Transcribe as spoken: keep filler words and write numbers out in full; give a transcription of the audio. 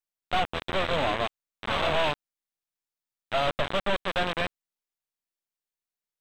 那我们这个用完了，然后呃，等最后就在那边。